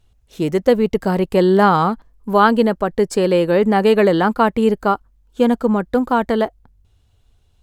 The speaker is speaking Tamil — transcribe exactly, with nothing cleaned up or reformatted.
எதுத்த வீட்டுக்காரிக்கெல்லாம் வாங்கின பட்டுச் சேலைகள், நகைகள் எல்லாம் காட்டியிருக்கா. எனக்கு மட்டும் காட்டல.